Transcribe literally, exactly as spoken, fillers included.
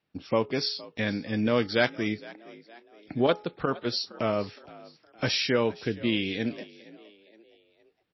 and focus and, and know exactly what the purpose of a show could be. And